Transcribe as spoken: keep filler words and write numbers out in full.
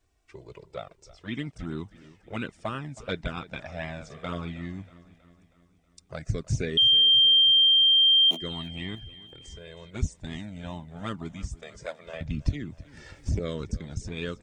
little dots. It's reading through. When it finds a dot that has a value, like let's say, go in here and say, when this thing, you know, remember these things have an I D too. So it's going to say, okay,